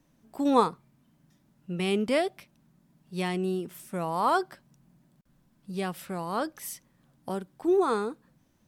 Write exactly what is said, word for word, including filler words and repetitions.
कुआं, मेंढक यानी फ्रॉग या फ्रॉग्स, और कुआं